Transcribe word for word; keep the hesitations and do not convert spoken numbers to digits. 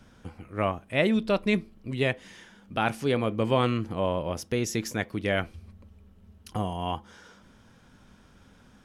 eljuttatni. Ugye, bár folyamatban van a, a SpaceX-nek ugye a